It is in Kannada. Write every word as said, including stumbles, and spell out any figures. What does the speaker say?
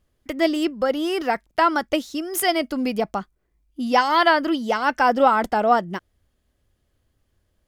ಆಟದಲ್ಲಿ ಬರೀ ರಕ್ತ ಮತ್ತೆ ಹಿಂಸೆನೇ ತುಂಬಿದ್ಯಪ್ಪ! ಯಾರಾದ್ರೂ ಯಾಕಾದ್ರೂ ಆಡ್ತಾರೋ ಅದ್ನ?